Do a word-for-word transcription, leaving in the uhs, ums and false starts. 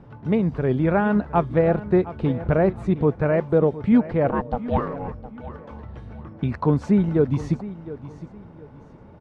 mentre l'Iran avverte che i prezzi potrebbero più che raddoppiare. Il Consiglio di sicurezza